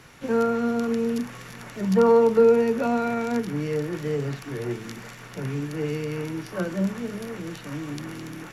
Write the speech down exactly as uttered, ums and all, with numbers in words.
Um, though Beauregard will disgrace, or he waits sudden